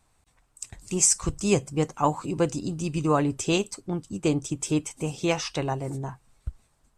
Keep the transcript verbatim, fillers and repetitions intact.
Diskutiert wird auch über die Individualität und Identität der Herstellerländer.